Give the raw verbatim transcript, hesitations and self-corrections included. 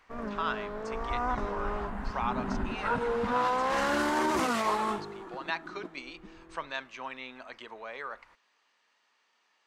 time to get your products and your content to those people, and that could be from them joining a giveaway or a